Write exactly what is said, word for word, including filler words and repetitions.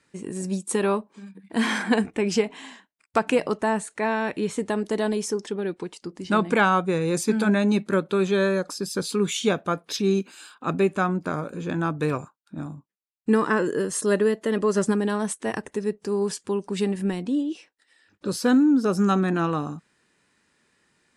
z vícero. Takže pak je otázka, jestli tam teda nejsou třeba do počtu ty ženy. No právě, jestli hmm. to není proto, že jak si se sluší a patří, aby tam ta žena byla. Jo. No a sledujete nebo zaznamenala jste aktivitu Spolku žen v médiích? To jsem zaznamenala.